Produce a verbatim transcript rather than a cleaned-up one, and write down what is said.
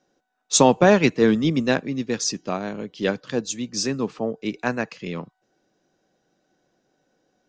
Son père était un éminent universitaire qui a traduit Xénophon et Anacréon.